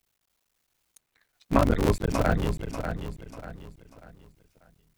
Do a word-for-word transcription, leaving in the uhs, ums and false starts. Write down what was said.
Máme rôzne zájmy.